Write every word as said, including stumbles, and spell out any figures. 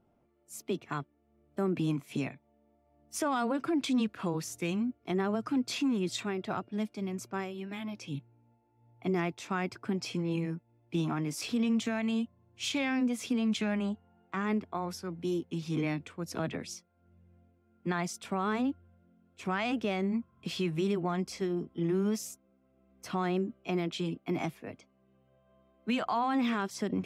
Speak up. Don't be in fear. So I will continue posting, and I will continue trying to uplift and inspire humanity. And I try to continue being on this healing journey, sharing this healing journey, and also be a healer towards others. Nice try. Try again if you really want to lose time, energy, and effort. We all have certain